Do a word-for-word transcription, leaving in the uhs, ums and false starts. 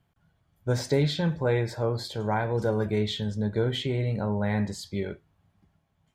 The station plays host to rival delegations negotiating a land dispute.